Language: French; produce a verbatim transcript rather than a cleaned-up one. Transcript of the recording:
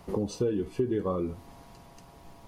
Conseil fédéral.